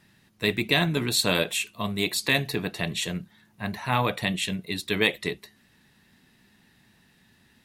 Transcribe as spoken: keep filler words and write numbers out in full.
They began the research on the extent of attention and how attention is directed.